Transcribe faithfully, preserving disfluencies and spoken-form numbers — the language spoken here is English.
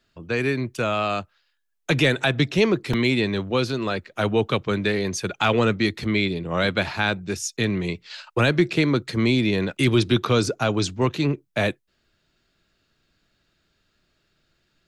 They didn't, uh, again, I became a comedian. It wasn't like I woke up one day and said, I want to be a comedian, or I ever had this in me. When I became a comedian, it was because I was working at